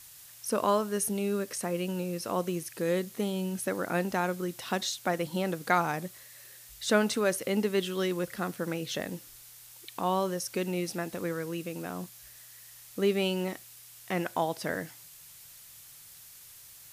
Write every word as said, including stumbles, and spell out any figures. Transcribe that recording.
So all of this new exciting news, all these good things that were undoubtedly touched by the hand of God, shown to us individually with confirmation. All this good news meant that we were leaving, though. Leaving an altar.